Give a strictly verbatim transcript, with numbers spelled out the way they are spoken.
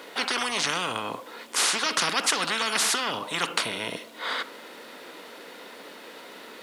그렇기 때문이죠. 지가 가봤자 어딜 가겠어. 이렇게